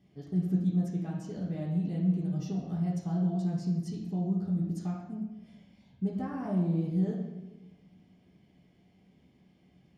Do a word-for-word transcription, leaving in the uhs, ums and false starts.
Aldrig, fordi man skal garanteret være en helt anden generation og have tredive års anciennitet for at overhovedet komme i betragtning. Men der øh, havde